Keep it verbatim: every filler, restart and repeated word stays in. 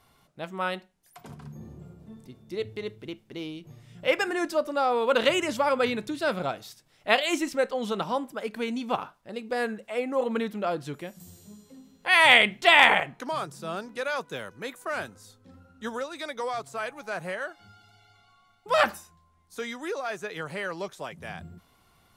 Never mind. Ik ben benieuwd wat, er nou, wat de reden is waarom wij hier naartoe zijn verhuisd. Er is iets met ons aan de hand, maar ik weet niet wat. En ik ben enorm benieuwd om het uit te zoeken. Hey, Dad! Come on, son. Get out there. Make friends. You're really gonna go outside with that hair? What? So you realize that your hair looks like that?